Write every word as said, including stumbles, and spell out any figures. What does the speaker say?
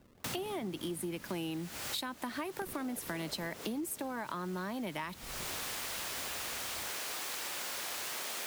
and easy to clean. Shop the high-performance furniture in-store or online at Act.